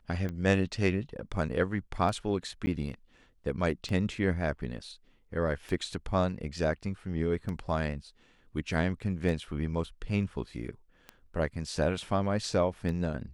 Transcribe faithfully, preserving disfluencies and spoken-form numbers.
I have meditated upon every possible expedient that might tend to your happiness, ere I fixed upon exacting from you a compliance which I am convinced would be most painful to you, but I can satisfy myself in none.